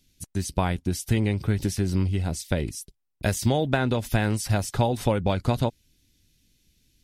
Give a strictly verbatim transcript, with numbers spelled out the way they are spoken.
despite the stinging criticism he has faced. A small band of fans has called for a boycott of